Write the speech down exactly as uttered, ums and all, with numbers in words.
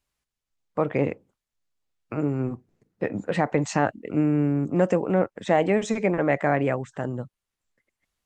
porque, mm, pe- o sea, pensa, mm, no te, no- o sea, yo sé que no me acabaría gustando.